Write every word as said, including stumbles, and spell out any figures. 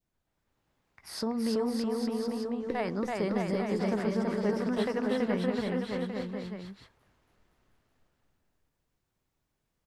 Sumiu, sumiu, sumiu. Peraí, não sei, não sei. Não chega, não chega, não chega.